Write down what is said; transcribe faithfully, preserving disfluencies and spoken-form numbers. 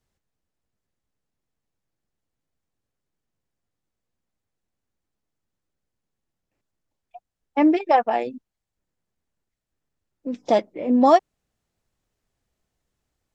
Em biết là vậy. Thật em mới